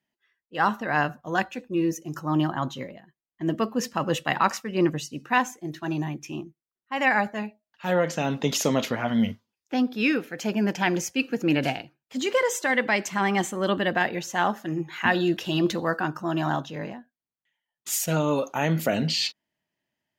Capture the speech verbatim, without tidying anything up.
the author of Electric News in Colonial Algeria, and the book was published by Oxford University Press in twenty nineteen. Hi there, Arthur. Hi, Roxanne. Thank you so much for having me. Thank you for taking the time to speak with me today. Could you get us started by telling us a little bit about yourself and how you came to work on colonial Algeria? So I'm French.